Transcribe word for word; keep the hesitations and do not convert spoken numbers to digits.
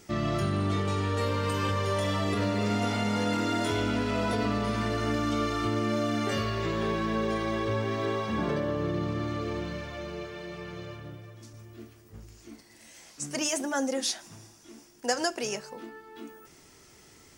С приездом, Андрюш. Давно приехал?